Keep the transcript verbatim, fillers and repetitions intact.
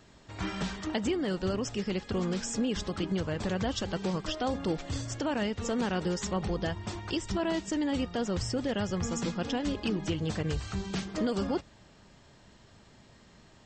Адзіная ў беларускіх электронных СМІ штотыднёвая перадача такога кшталту ствараецца на радыё «Свабода» і ствараецца менавіта заўсёды разам са слухачамі і ўдзельнікамі. Новы год